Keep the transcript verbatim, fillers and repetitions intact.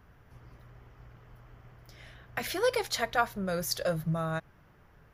I feel like I've checked off most of my